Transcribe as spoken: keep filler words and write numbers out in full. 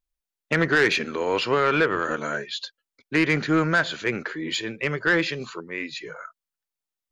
Immigration laws were liberalized, leading to a massive increase in immigration from Asia.